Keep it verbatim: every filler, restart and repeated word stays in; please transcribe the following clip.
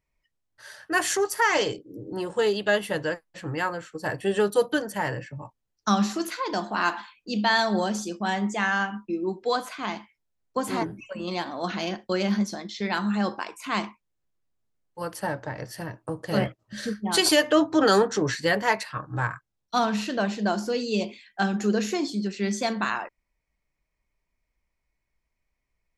那蔬菜你会一般选择什么样的蔬菜？就是就做炖菜的时候。嗯，蔬菜的话，一般我喜欢加，比如菠菜，菠菜挺嗯，有营养的，我还我也很喜欢吃，然后还有白菜，菠菜、白菜对，，OK，是这样的。这些都不能煮时间太长吧？嗯，是的，是的，所以，嗯，煮的顺序就是先把